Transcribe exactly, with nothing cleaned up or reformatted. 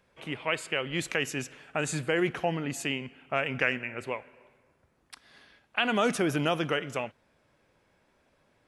key high-scale use cases, and this is very commonly seen uh, in gaming as well. Animoto is another great example.